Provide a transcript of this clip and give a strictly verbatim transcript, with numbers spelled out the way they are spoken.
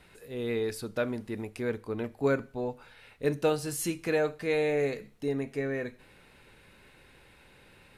Eh, eso también tiene que ver con el cuerpo. Entonces sí creo que tiene que ver